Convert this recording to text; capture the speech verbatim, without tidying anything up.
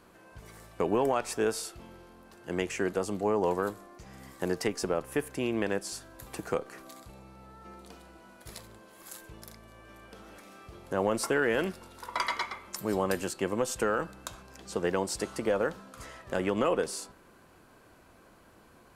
But we'll watch this and make sure it doesn't boil over, and it takes about fifteen minutes to cook. Now once they're in, we want to just give them a stir so they don't stick together. Now you'll notice